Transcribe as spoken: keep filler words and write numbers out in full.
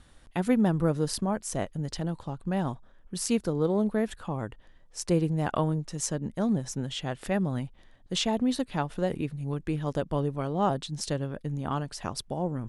Every member of the Smart Set in the ten o'clock mail received a little engraved card stating that, owing to sudden illness in the Shad family, the Shad Musicale for that evening would be held at Bolivar Lodge instead of in the Onyx House ballroom.